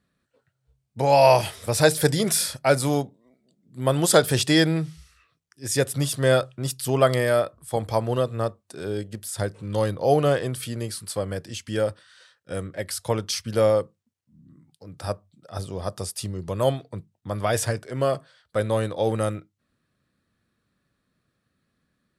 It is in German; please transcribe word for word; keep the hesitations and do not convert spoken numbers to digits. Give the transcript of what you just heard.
Boah, was heißt verdient? Also, man muss halt verstehen, ist jetzt nicht mehr, nicht so lange her, vor ein paar Monaten hat, äh, gibt es halt einen neuen Owner in Phoenix, und zwar Matt Ishbia, ähm, Ex-College-Spieler, und hat, also hat das Team übernommen, und man weiß halt immer bei neuen Ownern,